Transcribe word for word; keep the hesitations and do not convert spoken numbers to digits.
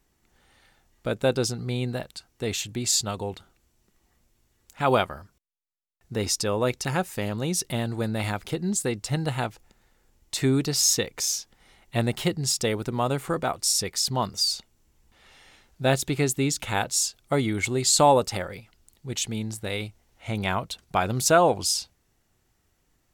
But that doesn't mean that they should be snuggled. However, they still like to have families, and when they have kittens, they tend to have two to six, and the kittens stay with the mother for about six months. That's because these cats are usually solitary, which means they hang out by themselves.